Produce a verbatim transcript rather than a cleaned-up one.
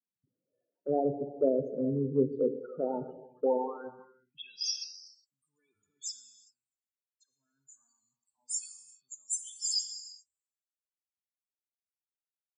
a lot of success, and he's just a craft forward. Just great person to learn from. Also, he's also just